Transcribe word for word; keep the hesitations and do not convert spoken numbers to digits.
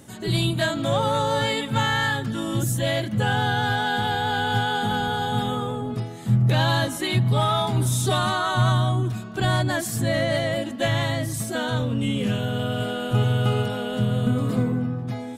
linda noiva do sertão, case com o sol pra nascer dessa união.